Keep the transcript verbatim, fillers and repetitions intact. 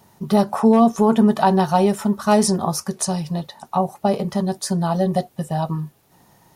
Der Chor wurde mit einer Reihe von Preisen ausgezeichnet, auch bei internationalen Wettbewerben.